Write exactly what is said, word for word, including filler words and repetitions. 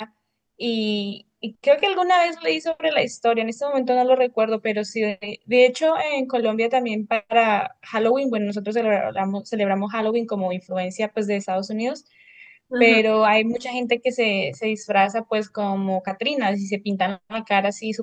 y, y creo que alguna vez leí sobre la historia, en este momento no lo recuerdo, pero sí, de, de hecho en Colombia también para Halloween, bueno, nosotros celebramos, celebramos Halloween como influencia pues de Estados Unidos, Ajá. pero hay mucha gente que se, se disfraza pues como Catrinas y se pintan la cara así